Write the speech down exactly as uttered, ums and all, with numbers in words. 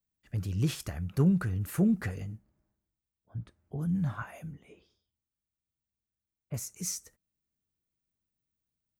wenn die Lichter im Dunkeln funkeln und unheimlich. Es ist,